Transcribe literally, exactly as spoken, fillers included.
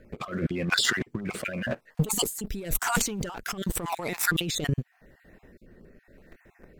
part of the industry. Where to find that? Visit c p f coaching dot com for more information.